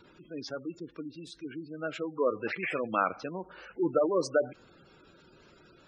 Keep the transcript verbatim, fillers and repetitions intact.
события в политической жизни нашего города. Питеру Мартину удалось добиться